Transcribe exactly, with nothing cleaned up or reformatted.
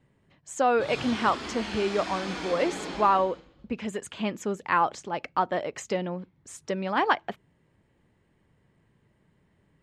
So it can help to hear your own voice while because it cancels out like other external stimuli, like